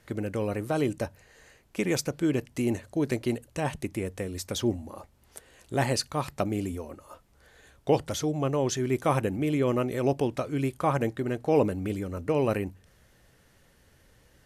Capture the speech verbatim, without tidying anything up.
kymmenen dollarin väliltä, kirjasta pyydettiin kuitenkin tähtitieteellistä summaa. Lähes kahta miljoonaa. Kohta summa nousi yli kahden miljoonan ja lopulta yli kaksikymmentäkolme miljoonan dollarin.